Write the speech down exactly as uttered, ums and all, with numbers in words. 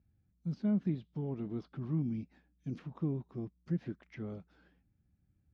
The southeast border with Kurume in Fukuoka Prefecture.